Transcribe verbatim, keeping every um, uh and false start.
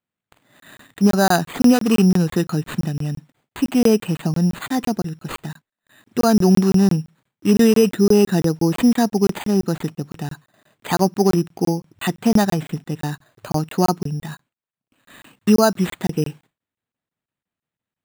그녀가 숙녀들이 입는 옷을 걸친다면 희주의 개성은 사라져버릴 것이다. 또한 농부는 일요일에 교회에 가려고 신사복을 차려입었을 때보다 작업복을 입고 밭에 나가 있을 때가 더 좋아 보인다. 이와 비슷하게